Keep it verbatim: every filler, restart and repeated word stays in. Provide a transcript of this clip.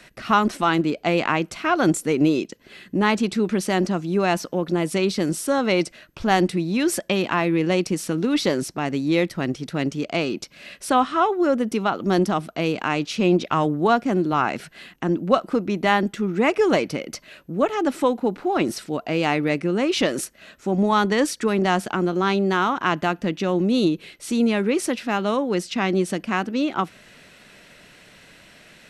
can't find the A I talents they need. ninety-two percent of U S organizations surveyed plan to use A I-related solutions by the year twenty twenty-eight. So how will the development of A I change our work and life? And what could be done to regulate it? What are the focal points for A I regulations? For more on this, join us on the line now are Doctor Zhou Mi, Senior Research Fellow with Chinese Academy of